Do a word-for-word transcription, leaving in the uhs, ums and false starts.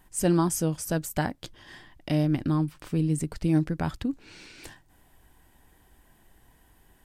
seulement sur Substack. Euh, maintenant, vous pouvez les écouter un peu partout.